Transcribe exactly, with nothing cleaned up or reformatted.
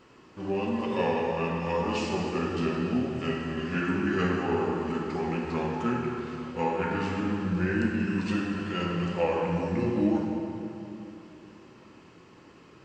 Everyone, uh, I'm Haris from Fenzengo, and here we have our electronic drum kit. Uh, it has been made using an Arduino board